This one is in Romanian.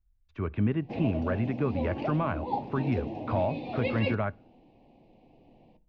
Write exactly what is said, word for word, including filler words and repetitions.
to a committed team ready to go the extra mile for you. Call, click Grainger dot com.